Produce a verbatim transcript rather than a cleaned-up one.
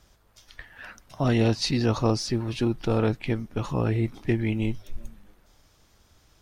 آیا چیز خاصی وجود دارد که بخواهید ببینید؟